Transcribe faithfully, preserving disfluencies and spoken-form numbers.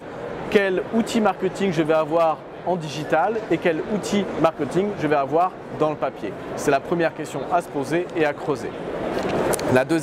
quel outil marketing je vais avoir en digital et quel outil marketing je vais avoir dans le papier. C'est la première question à se poser et à creuser. La deuxième